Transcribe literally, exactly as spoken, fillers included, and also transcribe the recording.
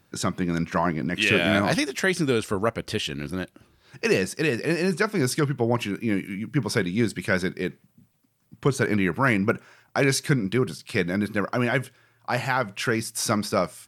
something and then drawing it next yeah, to it. You know? I think the tracing though is for repetition, isn't it? It is. It is, and it's definitely a skill people want you to, you know, you, people say to use because it, it puts that into your brain. But I just couldn't do it as a kid, and just never. I mean, I've I have traced some stuff